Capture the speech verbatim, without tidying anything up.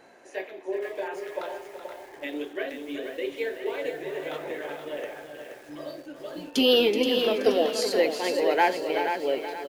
Second quarter basketball. And with Redfield, they care quite a bit about their athletics. Damn, he got the most sick. Thank God, that's what I